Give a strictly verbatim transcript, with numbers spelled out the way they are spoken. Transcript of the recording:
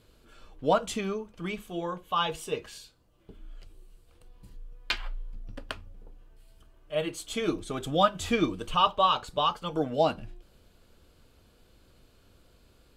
One, two, three, four, five, six. And it's two. So it's one, two. The top box, box number one.